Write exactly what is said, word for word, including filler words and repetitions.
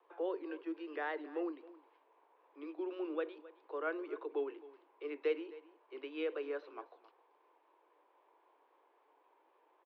ko ino jogi ngaari mawni ni nguru mun waɗi ko ranwi e ko ɓowli ene dari ende yeeɓa yeeso makko